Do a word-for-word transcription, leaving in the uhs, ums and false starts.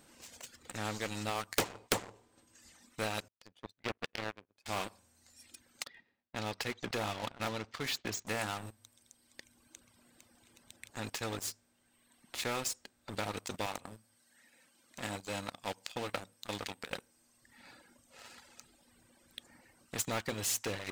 Now I'm going to knock that to just get the air to the top. And I'll take the dough and I'm going to push this down until it's just about at the bottom. And then I'll pull it up a little bit. It's not going to stay